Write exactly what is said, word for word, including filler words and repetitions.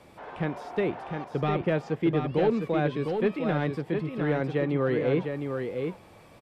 Kent State. Kent the Bobcats defeated the, the Golden Flashes fifty-nine to fifty-three on January eighth.